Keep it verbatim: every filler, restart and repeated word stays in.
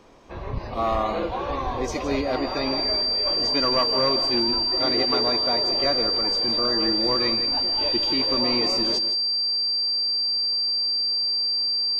Uh, basically, everything has been a rough road to kind of get my life back together, but it's been very rewarding. The key for me is to just